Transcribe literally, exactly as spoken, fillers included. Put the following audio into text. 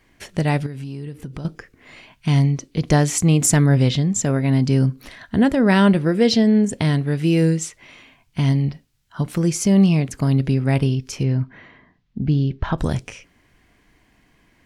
that I've reviewed of the book, and it does need some revision. So we're going to do another round of revisions and reviews, and hopefully soon here it's going to be ready to be public.